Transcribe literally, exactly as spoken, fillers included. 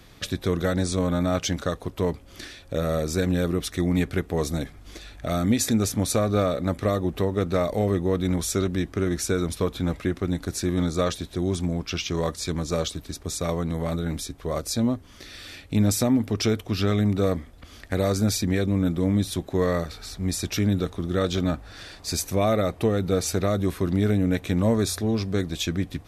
zaštite organizovana na način kako to zemlje Evropske unije prepoznaju. Mislim da smo sada na pragu toga da ove godine u Srbiji prvih sedamsto pripadnika civilne zaštite uzmu učešće u akcijama zaštite i spasavanja u vanrednim situacijama. I na samom početku želim da raznosim jednu nedoumicu koja mi se čini da kod građana se stvara, a to je da se radi o formiranju neke nove službe gde će biti